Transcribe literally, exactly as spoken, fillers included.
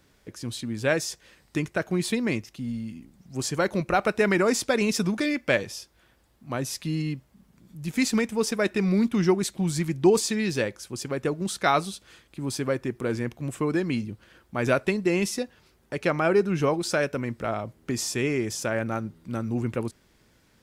X e um Series S, tem que estar com isso em mente, que você vai comprar para ter a melhor experiência do Game Pass, mas que dificilmente você vai ter muito jogo exclusivo do Series X. Você vai ter alguns casos que você vai ter, por exemplo, como foi o The Medium, mas a tendência é que a maioria dos jogos saia também para P C, saia na, na nuvem para você.